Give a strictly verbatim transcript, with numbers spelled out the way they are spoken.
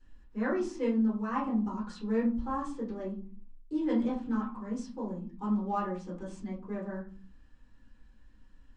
Very soon the wagon box rode placidly, even if not gracefully, on the waters of the Snake River.